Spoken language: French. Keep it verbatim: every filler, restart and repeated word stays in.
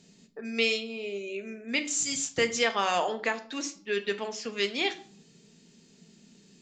Mais même si, c'est-à-dire, heu, on garde tous de de bons souvenirs